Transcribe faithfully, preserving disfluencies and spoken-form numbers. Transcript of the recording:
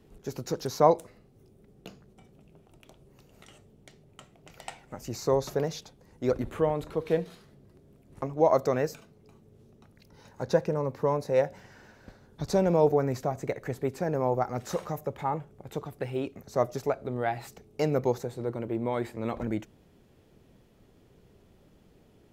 Just a touch of salt. That's your sauce finished. You got your prawns cooking. And what I've done is, I check in on the prawns here. I turn them over when they start to get crispy, turn them over, and I took off the pan, I took off the heat, so I've just let them rest in the butter, so they're going to be moist and they're not going to be